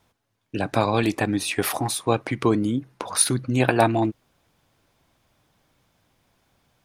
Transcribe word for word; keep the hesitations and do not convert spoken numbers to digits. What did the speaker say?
La parole est à Monsieur François Pupponi, pour soutenir l'amendement.